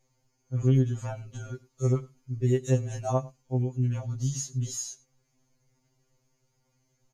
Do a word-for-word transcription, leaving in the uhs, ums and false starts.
rue du vingt-deux E B M N A au numéro dix bis.